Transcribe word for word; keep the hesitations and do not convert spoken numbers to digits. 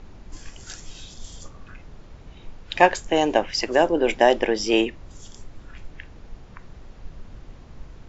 Как стендов, всегда буду ждать друзей.